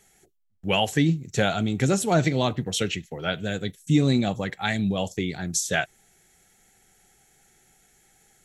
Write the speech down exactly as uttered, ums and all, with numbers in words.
wealthy to, I mean, because that's what I think a lot of people are searching for, that, that like feeling of like, I'm wealthy, I'm set.